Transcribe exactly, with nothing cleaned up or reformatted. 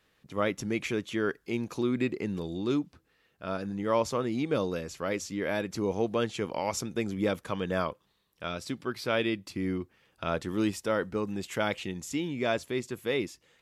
right, to make sure that you're included in the loop. Uh, and then you're also on the email list, right? So you're added to a whole bunch of awesome things we have coming out. Uh, super excited to uh, to really start building this traction and seeing you guys face to face.